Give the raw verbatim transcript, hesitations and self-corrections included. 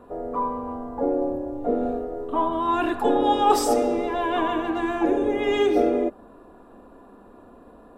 Arco ciel